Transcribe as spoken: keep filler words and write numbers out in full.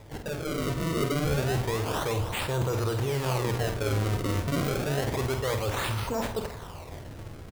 Święta z rodziną,